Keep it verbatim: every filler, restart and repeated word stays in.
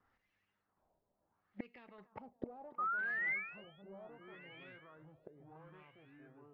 Fe gafodd pedwar o bobl eraill eu